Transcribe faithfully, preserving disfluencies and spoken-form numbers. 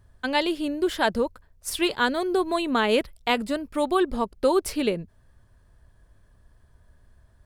বাঙালি হিন্দু সাধক শ্রী আনন্দময়ী মায়ের একজন প্রবল ভক্তও ছিলেন।